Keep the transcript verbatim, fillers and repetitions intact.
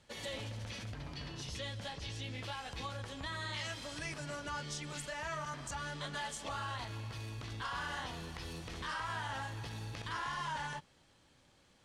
She said that she'd see me by a quarter to nine, and believe it or not, she was there on time. And that's why I, I